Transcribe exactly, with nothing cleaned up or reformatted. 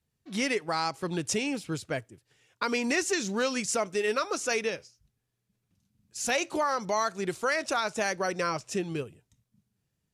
get it, Rob, from the team's perspective. I mean, this is really something, and I'm going to say this. Saquon Barkley, the franchise tag right now is ten million dollars.